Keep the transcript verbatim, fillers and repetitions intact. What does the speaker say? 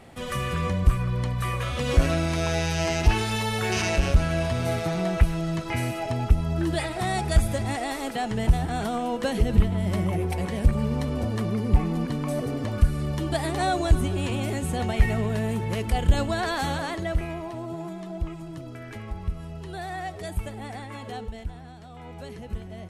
دمناو بهبرك قلبو بأوزين سماينو يقروا علمو ما قصد دمناو بهبرك